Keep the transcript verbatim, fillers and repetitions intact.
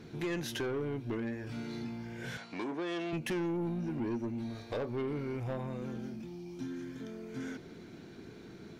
against her breast, moving to the rhythm of her heart.